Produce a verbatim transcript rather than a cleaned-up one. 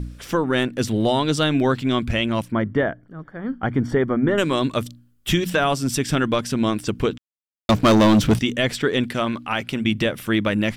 for rent as long as I'm working on paying off my debt. Okay. I can save a minimum of two thousand six hundred bucks a month to put off my loans. With the extra income, I can be debt-free by next